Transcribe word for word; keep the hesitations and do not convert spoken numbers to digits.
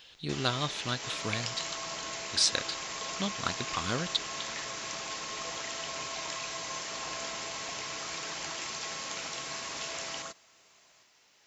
You laugh like a friend, he said, not like a pirate.